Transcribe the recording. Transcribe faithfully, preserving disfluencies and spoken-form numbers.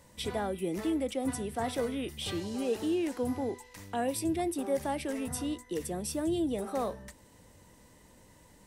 迟到原定的专辑发售日十一月一日公布，而新专辑的发售日期也将相应延后。